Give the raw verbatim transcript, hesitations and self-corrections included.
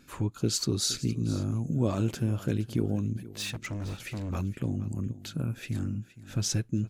vor Christus liegende uralte Religion mit, ich habe schon gesagt, vielen Wandlungen und äh, vielen Facetten.